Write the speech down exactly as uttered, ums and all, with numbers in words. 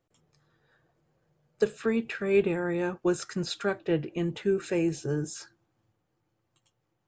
The free trade area was constructed in two phases.